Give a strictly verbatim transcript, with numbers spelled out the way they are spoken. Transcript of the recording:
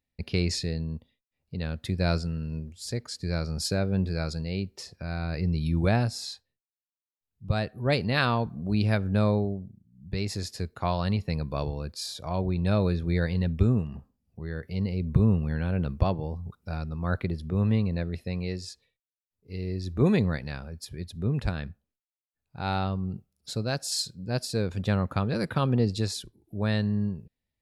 the case in, you know, two thousand six, two thousand seven, two thousand eight uh, in the U S. But right now, we have no basis to call anything a bubble. It's all we know is we are in a boom. We are in a boom. We're not in a bubble. Uh, the market is booming, and everything is is booming right now. It's it's boom time. Um, so that's that's a general comment. The other comment is just when